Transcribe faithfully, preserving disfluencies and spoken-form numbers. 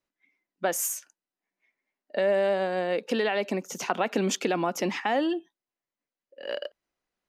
بس أه كل اللي عليك إنك تتحرك، المشكلة ما تنحل. أه